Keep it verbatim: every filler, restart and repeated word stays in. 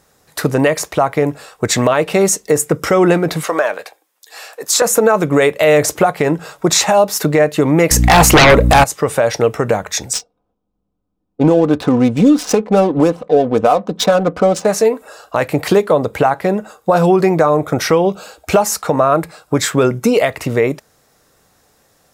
to the next plugin, which in my case is the Pro Limiter from Avid. It's just another great A X plugin which helps to get your mix as loud as professional productions. In order to review signal with or without the channel processing, I can click on the plugin while holding down Control plus Command, which will deactivate